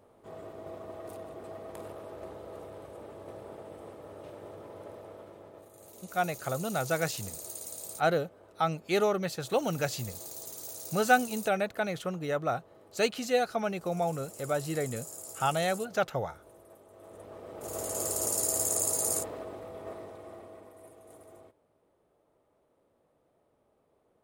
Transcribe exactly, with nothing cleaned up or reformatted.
Connect खालामनो नाजागासिनो आरो आं एरर मेसेजल' मोनगासिनो। मोजां इन्टारनेट कानेक्सन गैयाब्ला जायखिजाया खामानिखौ मावनो एबा जिरायनो हानायाबो जाथावा।